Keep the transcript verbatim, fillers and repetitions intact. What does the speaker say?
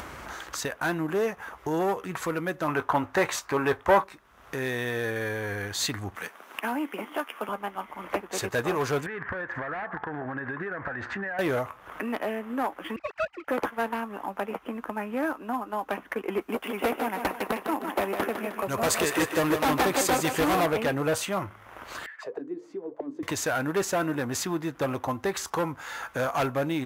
C'est annulé ou il faut le mettre dans le contexte de l'époque, euh, s'il vous plaît. Ah oui, bien sûr qu'il faut le remettre dans le contexte de l'époque. C'est-à-dire aujourd'hui, il faut être valable, comme vous venez de dire, en Palestine et ailleurs. N- euh, non, je ne dis pas qu'il peut être valable en Palestine comme ailleurs. Non, non, parce que l'utilisation et l'interprétation, vous savez très bien comment... Non, parce que dans le contexte, c'est différent avec annulation. C'est-à-dire, si vous pensez que c'est annulé, c'est annulé. Mais si vous dites dans le contexte, comme euh, Albanie,